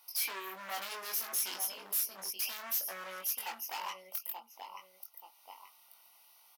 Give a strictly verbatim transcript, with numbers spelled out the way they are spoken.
to many losing seasons in the team's owner's cutback.